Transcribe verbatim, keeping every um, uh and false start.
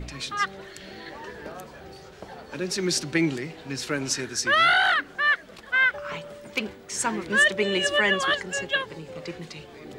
I don't see Mister Bingley and his friends here this evening. I think some of Mister Bingley's friends would consider it beneath their dignity.